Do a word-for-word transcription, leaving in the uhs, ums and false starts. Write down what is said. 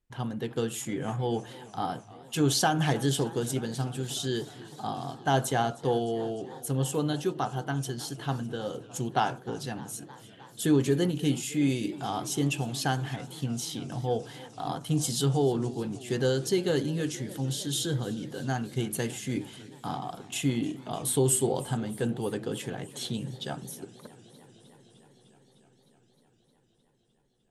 他们的歌曲，然后啊、就《山海》这首歌基本上就是啊、大家都怎么说呢？就把它当成是他们的主打歌这样子。所以我觉得你可以去啊、先从《山海》听起，然后啊、听起之后，如果你觉得这个音乐曲风是适合你的，那你可以再去啊、去啊、搜索他们更多的歌曲来听，这样子。